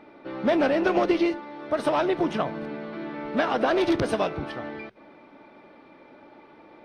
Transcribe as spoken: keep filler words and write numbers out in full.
मैं नरेंद्र मोदी जी पर सवाल नहीं पूछ रहा हूं, मैं अदानी जी पर सवाल पूछ रहा हूं।